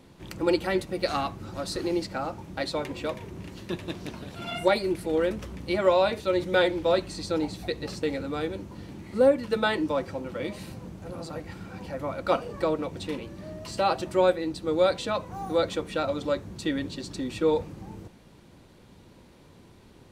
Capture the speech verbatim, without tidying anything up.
And when he came to pick it up, I was sitting in his car outside my shop, waiting for him. He arrived on his mountain bike, because he's on his fitness thing at the moment, loaded the mountain bike on the roof, and I was like, okay, right, I've got it, golden opportunity. Started to drive it into my workshop. The workshop shutter was like two inches too short.